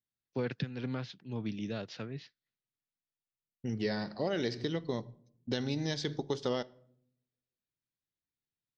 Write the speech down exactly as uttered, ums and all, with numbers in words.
poder tener más movilidad, ¿sabes? Ya, órale, es que loco. También hace poco estaba